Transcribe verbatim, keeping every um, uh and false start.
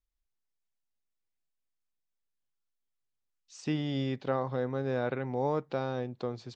Sí, trabajo de manera remota, entonces